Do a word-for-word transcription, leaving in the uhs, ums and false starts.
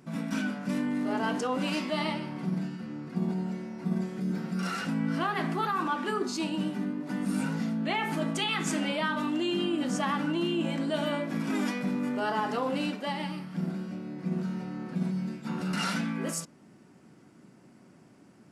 but I don't need that. Honey, put on my blue jeans, barefoot dancing the autumn leaves. I need love, but I don't need that.